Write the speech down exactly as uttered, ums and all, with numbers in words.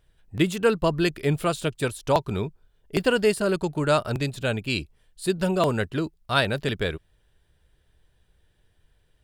Digital public infrastructure స్టాక్ను ఇతర దేశాలకు కూడా అందించడానికి సిద్ధంగా ఉన్నట్లు ఆయన తెలిపారు.